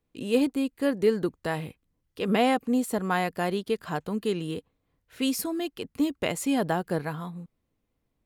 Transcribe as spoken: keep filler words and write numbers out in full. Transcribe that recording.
یہ دیکھ کر دل دکھتا ہے کہ میں اپنی سرمایہ کاری کے کھاتوں کے لیے فیسوں میں کتنے پیسے ادا کر رہا ہوں۔